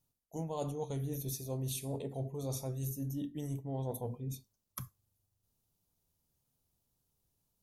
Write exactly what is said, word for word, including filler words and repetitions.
Goom Radio révise de ses ambitions et propose un service dédié uniquement aux entreprises.